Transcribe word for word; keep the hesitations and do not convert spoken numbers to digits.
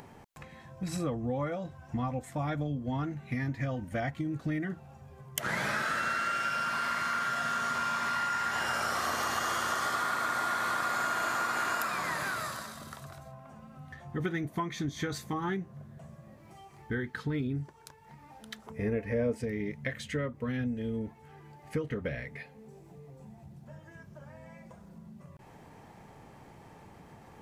This is a Royal Model five oh one handheld vacuum cleaner. Everything functions just fine, very clean, and it has a extra brand new filter bag.